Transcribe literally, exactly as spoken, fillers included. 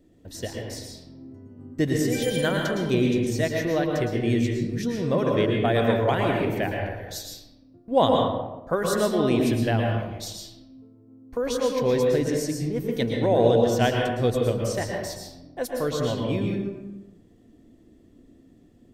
of sex. The decision not to engage in sexual activity is usually motivated by a variety of factors. one. Personal beliefs and values. Personal choice plays a significant role in deciding to postpone sex, as personal view,